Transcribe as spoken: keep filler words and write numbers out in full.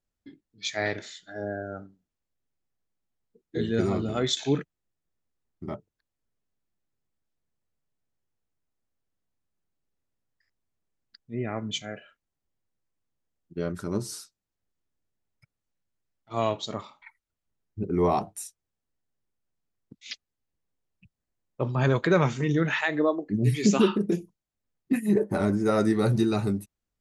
مش عارف. آه، اديله الهاي هنت. سكور. لا. ايه يا عم مش عارف. يعني خلاص. اه بصراحة. الوعد. طب ما هي لو كده ما في مليون حاجة بقى ممكن تمشي صح. دي دي بقى دي اللي عندي.